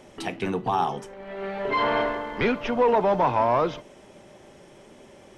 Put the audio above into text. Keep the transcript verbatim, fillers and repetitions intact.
protecting the wild. Mutual of Omaha's